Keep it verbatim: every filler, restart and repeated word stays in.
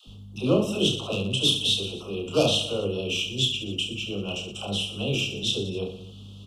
The authors claim to specifically address variations due to geometric transformations in the